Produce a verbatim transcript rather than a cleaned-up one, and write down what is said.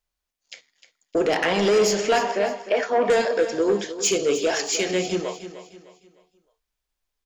Oer de einleaze flakte echode it lûd tsjin de jacht tsjin de himel.